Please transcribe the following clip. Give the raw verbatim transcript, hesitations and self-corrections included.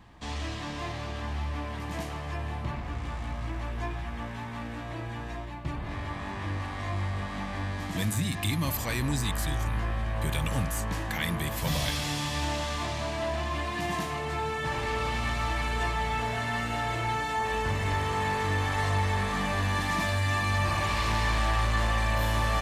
Wenn Sie GEMA-freie Musik suchen, führt an uns kein Weg vorbei.